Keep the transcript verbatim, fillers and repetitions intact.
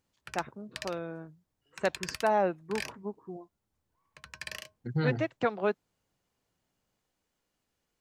Par contre, euh, ça pousse pas euh, beaucoup, beaucoup. Mmh. Peut-être qu'en Bretagne,